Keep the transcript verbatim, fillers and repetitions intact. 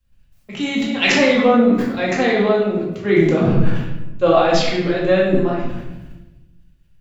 Okay, I can't even I can't even break the the ice cream and then my